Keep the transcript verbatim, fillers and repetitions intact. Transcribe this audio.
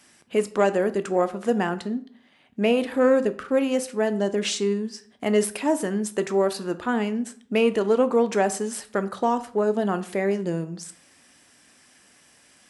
His brother, the dwarf of the mountain, made her the prettiest red leather shoes, and his cousins, the dwarfs of the pines, made the little girl dresses from cloth woven on fairy looms.